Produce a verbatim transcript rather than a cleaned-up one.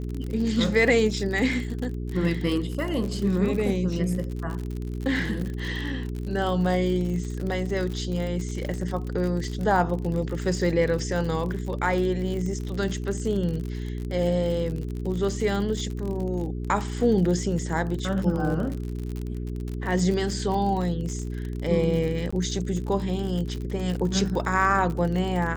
Diferente, né? Foi bem diferente, nunca que eu ia Diferente. acertar. Uhum. Não, mas, mas eu tinha esse, essa, fac- eu estudava com o meu professor, ele era oceanógrafo, aí eles estudam, tipo assim, é, os oceanos, tipo, a fundo, assim, sabe? Tipo, Aham, as dimensões, sim. é, os tipos de corrente que tem, o tipo, Aham. a água, né? A,